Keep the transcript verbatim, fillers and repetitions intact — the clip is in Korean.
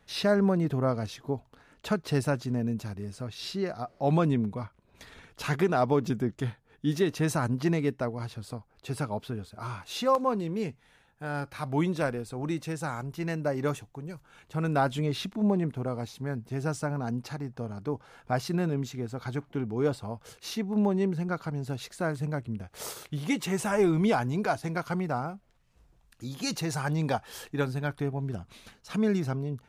시할머니 돌아가시고 첫 제사 지내는 자리에서 시어머님과 작은 아버지들께 이제 제사 안 지내겠다고 하셔서 제사가 없어졌어요. 아, 시어머님이 다 모인 자리에서 우리 제사 안 지낸다 이러셨군요. 저는 나중에 시부모님 돌아가시면 제사상은 안 차리더라도 맛있는 음식에서 가족들 모여서 시부모님 생각하면서 식사할 생각입니다. 이게 제사의 의미 아닌가 생각합니다. 이게 제사 아닌가 이런 생각도 해봅니다. 삼일이삼 님